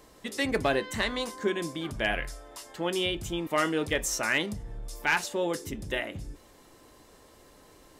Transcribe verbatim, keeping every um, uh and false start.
You think about it, timing couldn't be better. twenty eighteen Farm Bill gets signed. Fast forward today.